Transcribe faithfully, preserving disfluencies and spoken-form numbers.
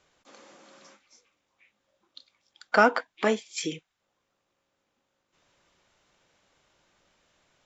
Как пойти?